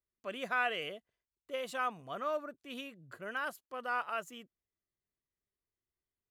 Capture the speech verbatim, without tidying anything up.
परिहारे तेषां मनोवृत्तिः घृणास्पदा आसीत्।